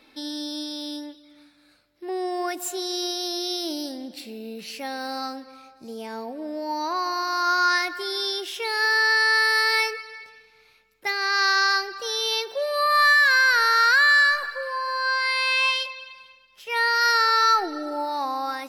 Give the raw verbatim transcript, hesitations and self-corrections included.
母亲之生了我的身，当的光辉照我